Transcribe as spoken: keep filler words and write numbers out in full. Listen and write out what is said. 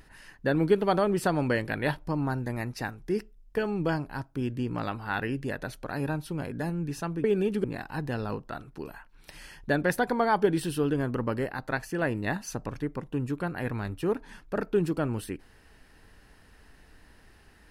Dan mungkin teman-teman bisa membayangkan ya, pemandangan cantik, kembang api di malam hari di atas perairan sungai, dan di samping ini juga ada lautan pula. Dan pesta kembang api disusul dengan berbagai atraksi lainnya seperti pertunjukan air mancur, pertunjukan musik,